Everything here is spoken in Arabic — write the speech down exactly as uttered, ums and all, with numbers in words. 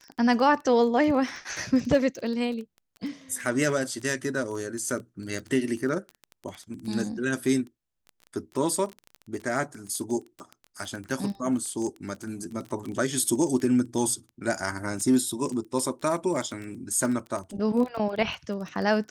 انا جعت والله و... وانت بتقولها لي. اسحبيها بقى، تشيليها كده وهي لسه هي بتغلي كده، وراح مم. منزلها فين؟ في الطاسة بتاعة السجق، عشان تاخد مم. طعم السجق. ما تنزل ما تطلعيش السجق وترمي الطاسة، لا احنا هنسيب السجق بالطاسة بتاعته عشان السمنة بتاعته. دهونه وريحته وحلاوته.